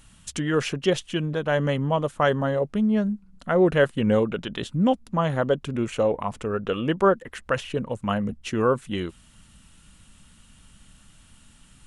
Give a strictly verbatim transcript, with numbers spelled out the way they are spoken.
As to your suggestion that I may modify my opinion, I would have you know that it is not my habit to do so after a deliberate expression of my mature view.